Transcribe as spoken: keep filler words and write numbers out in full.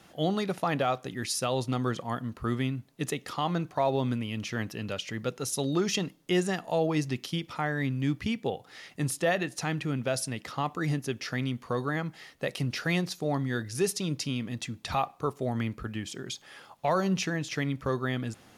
only to find out that your sales numbers aren't improving. It's a common problem in the insurance industry, but the solution isn't always to keep hiring new people. Instead, it's time to invest in a comprehensive training program that can transform your existing team into top performing producers. Our insurance training program is